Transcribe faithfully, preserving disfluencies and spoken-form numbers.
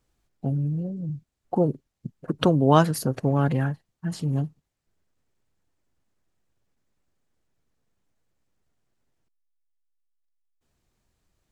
오, 그럼 보통 뭐 하셨어요? 동아리 하, 하시면?